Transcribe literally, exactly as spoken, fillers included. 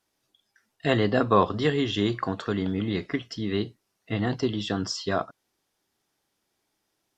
Elle est d'abord dirigée contre les milieux cultivés et l'intelligentsia.